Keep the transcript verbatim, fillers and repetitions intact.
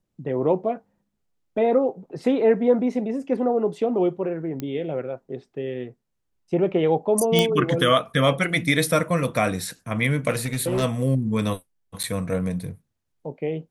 de Europa. Pero sí, Airbnb, si me dices que es una buena opción, me voy por Airbnb, eh, la verdad. Este, sirve que llegó cómodo, Sí, porque te igual. va, te va a permitir estar con locales. A mí me parece que es una Ok, muy buena opción realmente. ok.